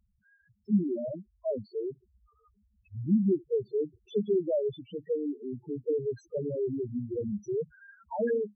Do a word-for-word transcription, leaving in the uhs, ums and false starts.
Tym niemniej ojców w dziwny sposób przeciągają się przez ten kulturowy wspaniały ludzi dzielnicy, ale